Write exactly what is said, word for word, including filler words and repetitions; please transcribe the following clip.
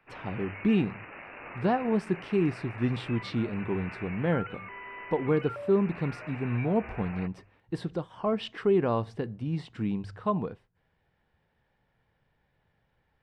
tired being. That was the case with Lin Shuqi and Going to America, but where the film becomes even more poignant is with the harsh trade-offs that these dreams come with.